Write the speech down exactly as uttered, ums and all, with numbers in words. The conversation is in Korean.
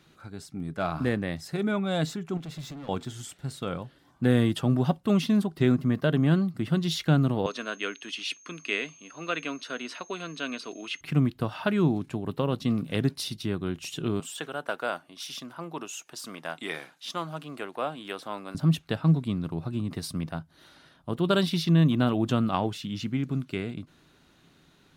하겠습니다. 네네. 세 명의 실종자 시신을 어제 수습했어요. 네, 이 정부 합동 신속 대응팀에 따르면 그 현지 시간으로 어제 낮 열두 시 십 분께 이 헝가리 경찰이 사고 현장에서 오십 킬로미터 하류 쪽으로 떨어진 에르치 지역을 추, 수색을 하다가 시신 한 구를 수습했습니다. 예. 신원 확인 결과 이 여성은 삼십 대 한국인으로 확인이 됐습니다. 어, 또 다른 시신은 이날 오전 아홉 시 이십일 분께